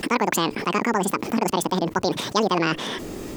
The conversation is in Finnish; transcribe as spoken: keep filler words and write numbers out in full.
tarkoitukseen tai kaupallisista tarkoitusperistä tehdyn popin jäljitelmää.